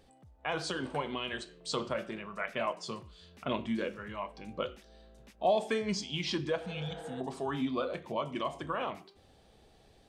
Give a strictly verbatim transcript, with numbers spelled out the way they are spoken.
At a certain point, mine are so tight they never back out, so I don't do that very often. But all things you should definitely look for before you let a quad get off the ground.